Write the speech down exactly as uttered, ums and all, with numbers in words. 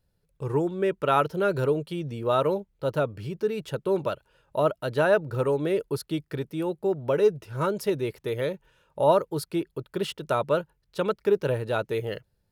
रोम में प्रार्थना घरों की दीवारों, तथा भीतरी छतों पर, और अजायब घरों में उसकी कृतियों को बड़े ध्यान से देखते हैं, और उसकी उत्कृष्टता पर, चमत्कृत रह जाते हैं